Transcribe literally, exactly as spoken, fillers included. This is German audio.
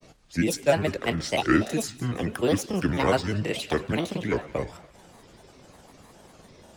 Sie ist damit eines der ältesten und größten Gymnasien der Stadt Mönchengladbach.